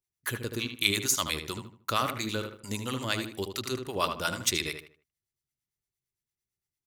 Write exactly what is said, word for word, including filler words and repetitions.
ഘട്ടത്തിൽ ഏത് സമയത്തും കാർ ഡീലർ നിങ്ങളുമായി ഒത്തുതീർപ്പ് വാഗ്ദാനം ചെയ്തേക്കും.